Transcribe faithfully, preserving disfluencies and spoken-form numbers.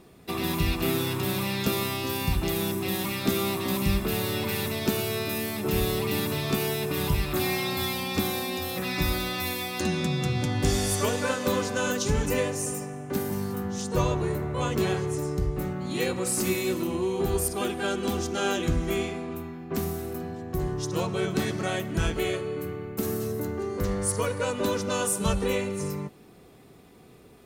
Чудес, чтобы понять Его силу, сколько нужно любви, чтобы выбрать навек, сколько нужно смотреть